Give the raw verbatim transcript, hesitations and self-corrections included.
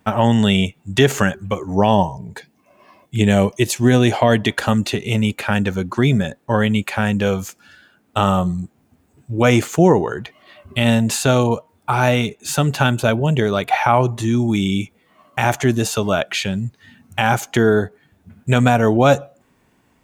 not only different, but wrong. You know, it's really hard to come to any kind of agreement or any kind of um, way forward. And so I sometimes I wonder, like, how do we, after this election, after no matter what